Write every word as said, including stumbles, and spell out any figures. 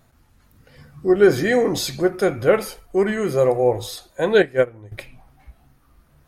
Ula d yiwen seg at taddart ur yuder ɣur-s anagar nekk.